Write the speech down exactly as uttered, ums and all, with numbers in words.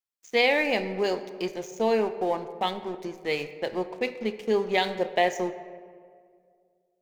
Cerium wilt is a soil-borne fungal disease that will quickly kill younger basil